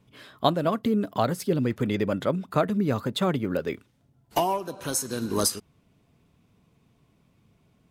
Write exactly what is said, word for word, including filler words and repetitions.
அந்த நாட்டின் அரசியலமைப்பு நீதிமன்றம் கடுமையாக சாடியுள்ளது. All the president was